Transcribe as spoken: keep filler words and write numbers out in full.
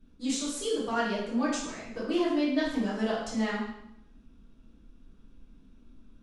You shall see the body at the mortuary, but we have made nothing of it up to now.